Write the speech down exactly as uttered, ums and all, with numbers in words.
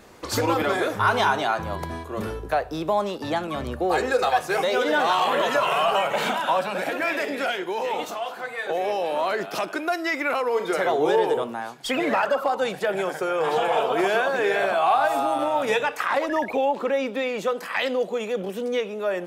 졸업이라고요? 아니 아니 아니요. 그러면? 그러니까 이번이 이 학년이고. 아, 일 년 남았어요? 네, 일 년 남았어요. 아, 일 년. 아, 저는 해결된 줄 알고. 얘기 정확하게 해야 돼. 어, 아, 다 끝난 얘기를 하러 온 줄 알고. 제가 오해를 드렸나요? 지금 마더파더 입장이었어요. 예, 예. 아이고, 뭐 얘가 다 해놓고 그레이드에이션 다 해놓고 이게 무슨 얘기인가 했는데.